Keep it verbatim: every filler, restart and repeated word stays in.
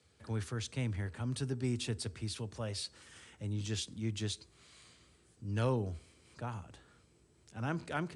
When we first came here, come to the beach. It's a peaceful place, and you just you just know God. And I'm I'm